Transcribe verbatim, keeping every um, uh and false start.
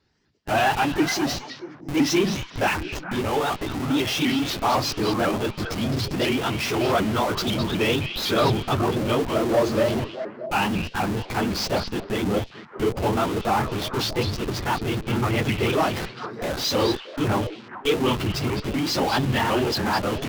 Uh, and this is this is that, you know, the issues are still relevant to teens today. I'm sure I'm not a teen today, so I wouldn't know what I was then. And, and the kind of stuff that they were, they were pulling out of the bag was, was things that was happening in my everyday life. Uh, so, you know, it will continue to be so. And now, as an adult,